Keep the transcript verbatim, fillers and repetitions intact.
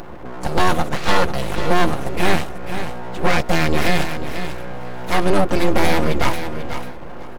The love of the family, the love of the girl, it's right there in your hand. Have an opening day every day.